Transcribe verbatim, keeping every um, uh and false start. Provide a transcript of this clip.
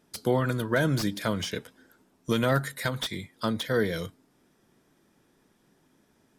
He was born in Ramsey Township, Lanark County, Ontario.